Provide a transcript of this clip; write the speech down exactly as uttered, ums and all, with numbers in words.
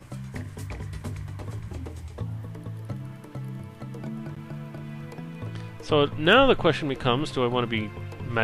So now the question becomes, do I want to be